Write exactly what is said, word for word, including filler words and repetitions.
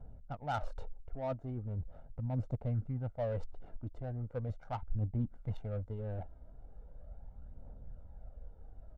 At last, towards evening, the monster came through the forest, returning from his trap in a deep fissure of the earth.